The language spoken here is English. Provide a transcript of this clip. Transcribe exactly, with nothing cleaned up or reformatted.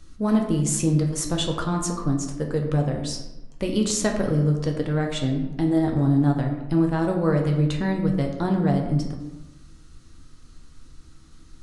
One of these seemed of especial consequence to the good brothers. They each separately looked at the direction, and then at one another, and without a word they returned with it unread into the